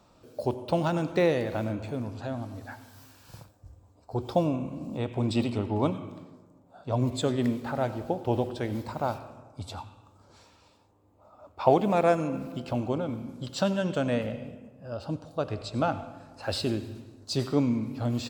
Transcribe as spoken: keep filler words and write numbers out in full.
고통하는 때라는 표현으로 사용합니다. 고통의 본질이 결국은 영적인 타락이고 도덕적인 타락이죠. 바울이 말한 이 경고는 이천 년 전에 선포가 됐지만 사실 지금 현실